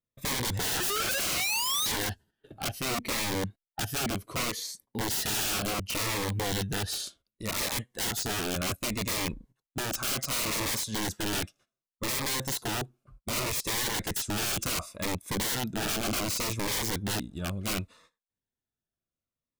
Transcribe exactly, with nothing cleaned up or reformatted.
I think, um, I think, of course, Luciano and Joe needed this. Yeah, absolutely. And I think, again, the entire time the messaging has been like, we're not at the school, we understand, like, it's really tough. And for them, whatever the decision was, like, we, you know, again,